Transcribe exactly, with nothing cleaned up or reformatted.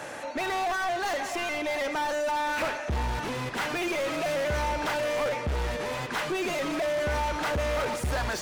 Million lights seen in my life. We getting there, right money. We getting there, right money. Seven